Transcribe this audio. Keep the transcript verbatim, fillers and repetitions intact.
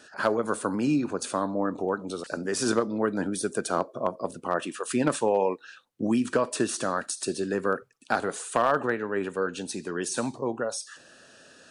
However, for me, what's far more important is, and this is about more than who's at the top of, of the party, for Fianna Fáil, we've got to start to deliver at a far greater rate of urgency. There is some progress.